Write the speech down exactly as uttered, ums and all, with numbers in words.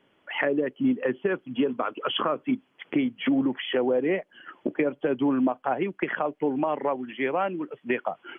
حالات للاسف ديال بعض الاشخاص كيتجولوا في الشوارع وكيرتادوا المقاهي وكيخالطوا الماره والجيران والاصدقاء،